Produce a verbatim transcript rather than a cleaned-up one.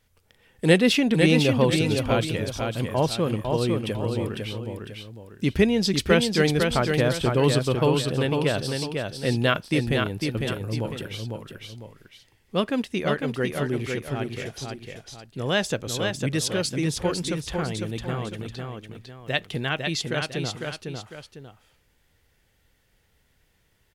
In addition to in being addition the host of this podcast, podcast, I'm also an employee of General Motors. The opinions expressed during this podcast are those of the host and any guests, and not the opinions of General Motors. Welcome to the Art of Grateful Leadership podcast. In the last episode, we discussed the importance of time and acknowledgement. That cannot be stressed enough.